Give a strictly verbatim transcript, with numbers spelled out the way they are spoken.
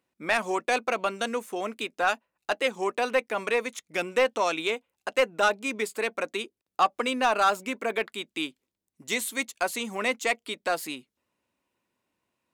ਮੈਂ ਹੋਟਲ ਪ੍ਰਬੰਧਨ ਨੂੰ ਫ਼ੋਨ ਕੀਤਾ ਅਤੇ ਹੋਟਲ ਦੇ ਕਮਰੇ ਵਿੱਚ ਗੰਦੇ ਤੌਲੀਏ ਅਤੇ ਦਾਗ਼ੀ ਬਿਸਤਰੇ ਪ੍ਰਤੀ ਆਪਣੀ ਨਾਰਾਜ਼ਗੀ ਪ੍ਰਗਟ ਕੀਤੀ, ਜਿਸ ਵਿੱਚ ਅਸੀਂ ਹੁਣੇ ਚੈੱਕ ਕੀਤਾ ਸੀ।